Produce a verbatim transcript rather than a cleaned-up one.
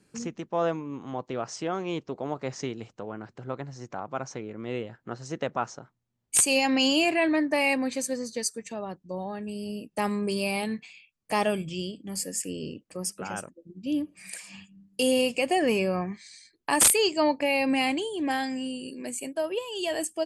ese tipo de motivación y tú como que sí, listo, bueno, esto es lo que necesitaba para seguir mi día. No sé si te pasa. Sí, a mí realmente muchas veces yo escucho a Bad Bunny, también Karol G, no sé si tú escuchas Claro. Karol G. ¿Y qué te digo? Así como que me animan y me siento bien y ya después